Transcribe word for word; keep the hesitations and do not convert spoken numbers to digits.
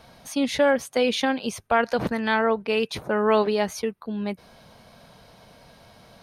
Passengers station is part of the narrow gauge Ferrovia Circumetro.